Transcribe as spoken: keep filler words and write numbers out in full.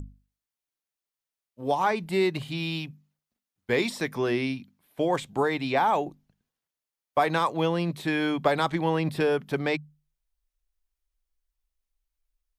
why did he basically force Brady out by not willing to, by not be willing to, to make